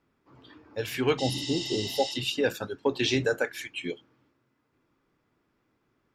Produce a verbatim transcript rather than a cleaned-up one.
Elle fut reconstruite et fortifiée afin de protéger d'attaques futures.